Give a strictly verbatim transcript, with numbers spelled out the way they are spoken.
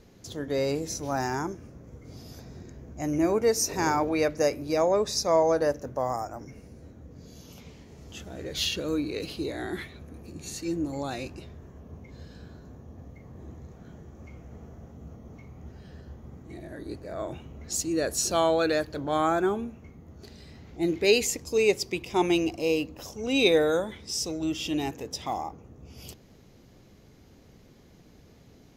Yesterday's lamb. And notice how we have that yellow solid at the bottom. Try to show you here. You can see in the light. There you go. See that solid at the bottom? And basically it's becoming a clear solution at the top.